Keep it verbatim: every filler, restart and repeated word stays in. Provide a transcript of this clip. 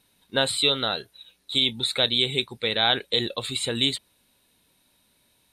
nacional, que buscaría recuperar el oficialismo.